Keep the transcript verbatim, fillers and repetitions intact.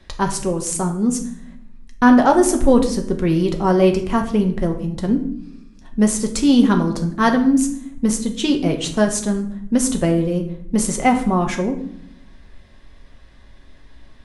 Astor's sons, and other supporters of the breed are Lady Kathleen Pilkington, Mister T. Hamilton Adams, Mister G. H. Thurston, Mister Bailey, Missus F. Marshall,